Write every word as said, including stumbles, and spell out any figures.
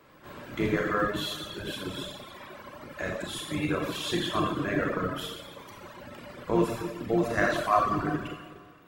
gigahertz. This is at the speed of six hundred megahertz. Both both has five hundred